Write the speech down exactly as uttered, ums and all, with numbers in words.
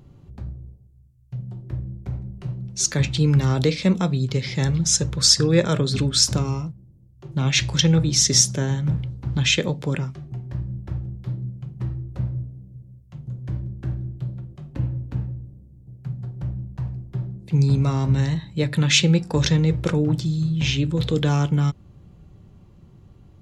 S každým nádechem a výdechem se posiluje a rozrůstá náš kořenový systém, naše opora. Vnímáme, jak našimi kořeny proudí životodárná